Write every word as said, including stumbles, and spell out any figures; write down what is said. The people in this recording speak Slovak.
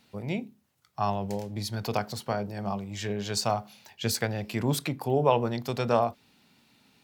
vojny, alebo by sme to takto spájať nemali, že, že, sa, že sa nejaký ruský klub alebo niekto teda